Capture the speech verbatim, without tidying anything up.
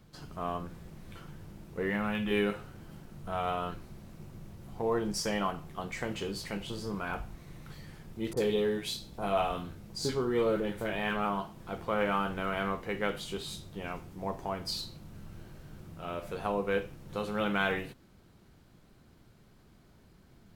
Um, what you're going to do, uh, Horde Insane on, on Trenches. Trenches is the map. Mutators, um, Super Reload, Infinite Ammo. I play on no ammo pickups, just, you know, more points uh, for the hell of it. Doesn't really matter. You